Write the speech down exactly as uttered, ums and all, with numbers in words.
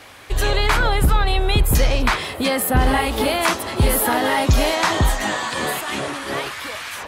Tous les jours ils sont limites, say yes I like it, yes I like it.